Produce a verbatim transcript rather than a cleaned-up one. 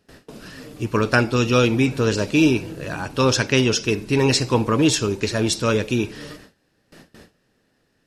Y por lo tanto yo invito desde aquí a todos aquellos que tienen ese compromiso y que se ha visto hoy aquí